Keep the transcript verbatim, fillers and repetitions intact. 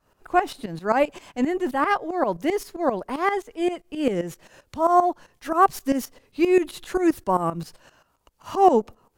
questions, right? And into that world, this world as it is, Paul drops this huge truth bombs. Hope